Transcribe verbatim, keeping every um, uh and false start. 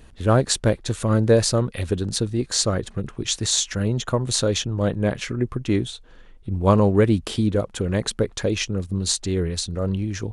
Did I expect to find there some evidence of the excitement which this strange conversation might naturally produce in one already keyed up to an expectation of the mysterious and unusual?